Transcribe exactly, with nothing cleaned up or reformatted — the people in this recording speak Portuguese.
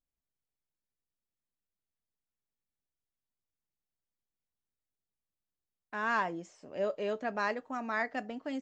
Ah, isso. Eu, eu trabalho com a marca bem conhecida.